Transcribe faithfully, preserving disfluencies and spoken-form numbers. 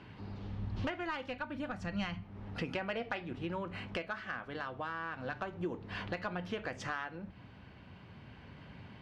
ไม่เป็นไรแกก็ไปเที่ยวกับฉันไงถึงแกไม่ได้ไปอยู่ที่นู่นแกก็หาเวลาว่างแล้วก็หยุดแล้วก็มาเที่ยวกับฉัน